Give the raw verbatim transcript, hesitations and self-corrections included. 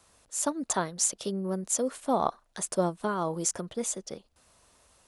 Sometimes the king went so far as to avow his complicity.